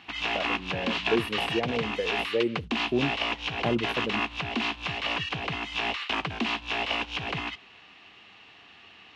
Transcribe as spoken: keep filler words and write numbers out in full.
البيزنس يعني انت ازاي انك تكون قلب الخدمه.